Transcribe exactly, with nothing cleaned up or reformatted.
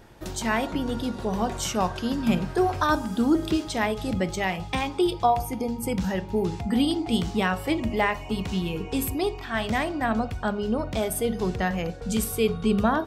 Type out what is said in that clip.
चाय पीने के बहुत शौकीन हैं, तो आप दूध के चाय के बजाय एंटीऑक्सीडेंट से भरपूर ग्रीन टी या फिर ब्लैक टी पिए। इसमें थायनाइन नामक अमीनो एसिड होता है जिससे दिमाग